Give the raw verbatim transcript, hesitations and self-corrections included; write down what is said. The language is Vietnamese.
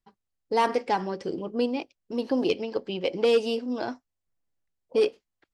làm tất cả mọi thứ một mình ấy, mình không biết mình có bị vấn đề gì không nữa. Thì